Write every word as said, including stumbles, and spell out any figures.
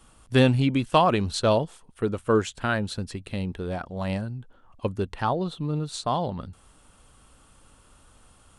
Then he bethought himself, for the first time since he came to that land, of the Talisman of Solomon.